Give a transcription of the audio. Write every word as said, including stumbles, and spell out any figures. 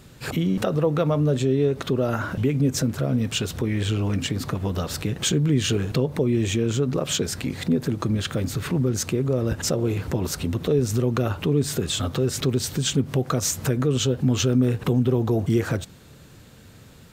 I ta droga, mam nadzieję, która biegnie centralnie przez Pojezierze Łęczyńsko-Wodawskie, przybliży to Pojezierze dla wszystkich, nie tylko mieszkańców lubelskiego, ale całej Polski, bo to jest droga turystyczna. To jest turystyczny pokaz tego, że możemy tą drogą jechać.